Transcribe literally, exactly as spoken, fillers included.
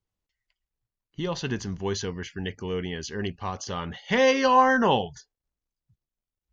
He also did some voiceovers for Nickelodeon as Ernie Potts on Hey Arnold!